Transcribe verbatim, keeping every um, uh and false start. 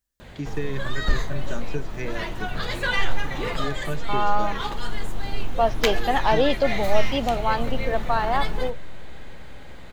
से hundred percent chances है आपके ये फर्स्ट टेस्ट का फर्स्ट टेस्ट है। अरे तो बहुत ही भगवान की कृपा है आपको।